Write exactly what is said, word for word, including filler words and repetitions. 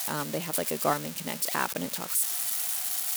Um, they have like a Garmin Connect app, and it talks